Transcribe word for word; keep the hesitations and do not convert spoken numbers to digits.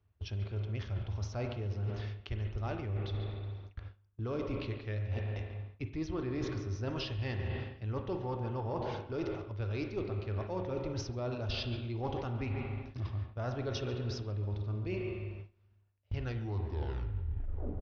שנקראת מיכה, לתוך הסייקי הזה, כניטרליות, לא הייתי כ... it is what it is כזה, זה מה שהן, הן לא טובות והן לא רעות, לא הייתי, וראיתי אותן כרעות, לא הייתי מסוגל להשל... לראות אותן בי. נכון. ואז בגלל שלא הייתי מסוגל לראות אותן בי, הן היו עדיין.